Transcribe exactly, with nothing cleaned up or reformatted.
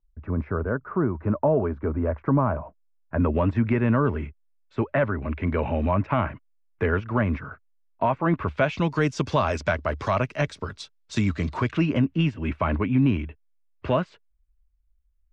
to ensure their crew can always go the extra mile, and the ones who get in early so everyone can go home on time. There's Grainger, offering professional-grade supplies backed by product experts so you can quickly and easily find what you need. Plus,